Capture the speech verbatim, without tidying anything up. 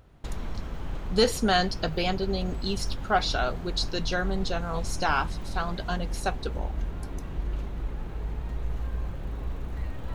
This meant abandoning East Prussia, which the German General Staff found unacceptable.